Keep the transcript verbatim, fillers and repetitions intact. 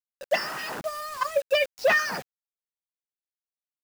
I get shot!